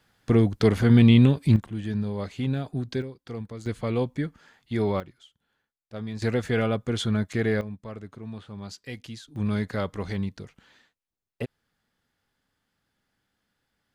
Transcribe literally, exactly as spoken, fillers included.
productor femenino, incluyendo vagina, útero, trompas de falopio y ovarios. También se refiere a la persona que hereda un par de cromosomas X, uno de cada progenitor.